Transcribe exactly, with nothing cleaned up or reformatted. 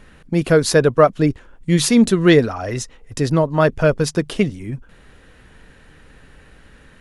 Miko said abruptly, "You seem to realize it is not my purpose to kill you."